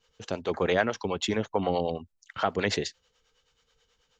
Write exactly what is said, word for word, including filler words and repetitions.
tanto coreanos como chinos como japoneses.